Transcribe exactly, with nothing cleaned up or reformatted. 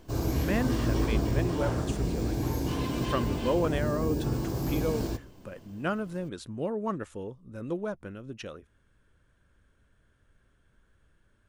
Men have made many weapons for killing, from the bow and arrow to the torpedo, but none of them is more wonderful than the weapon of the jellyfish.